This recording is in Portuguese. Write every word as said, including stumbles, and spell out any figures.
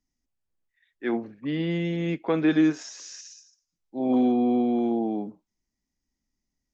Eu vi quando eles... O...